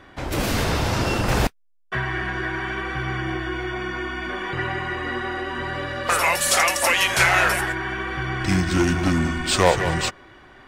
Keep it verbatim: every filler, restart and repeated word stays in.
D J Dude, Chopman.